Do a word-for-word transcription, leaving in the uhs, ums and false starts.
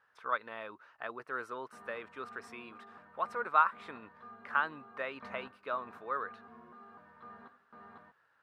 right now uh, with the results they've just received. What sort of action can they take going forward?